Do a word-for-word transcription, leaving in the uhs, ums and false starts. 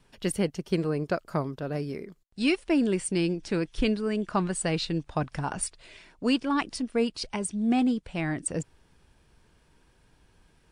Just head to kindling dot com dot a u. You've been listening to a Kindling Conversation podcast. We'd like to reach as many parents as